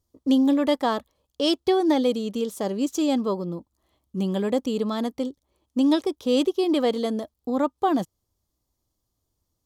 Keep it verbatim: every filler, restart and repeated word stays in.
നിങ്ങളുടെ കാർ ഏറ്റവും നല്ല രീതിയിൽ സർവീസ് ചെയ്യാൻ പോകുന്നു, നിങ്ങളുടെ തീരുമാനത്തിൽ നിങ്ങൾക്ക് ഖേദിക്കേണ്ടി വരില്ലെന്ന് ഉറപ്പാണ്.